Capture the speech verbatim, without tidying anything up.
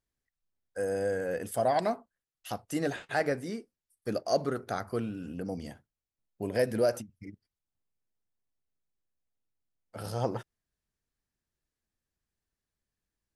آه، الفراعنه حاطين الحاجه دي في القبر بتاع كل موميا، ولغايه دلوقتي. غلط.